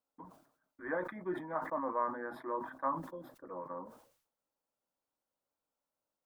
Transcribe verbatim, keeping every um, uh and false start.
W jakich godzinach planowany jest lot w tamtą stronę?